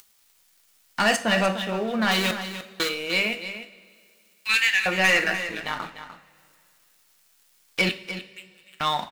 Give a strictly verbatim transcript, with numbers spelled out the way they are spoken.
Adesso ne faccio una io e... Qual è la capitale della Cina? El, el, no.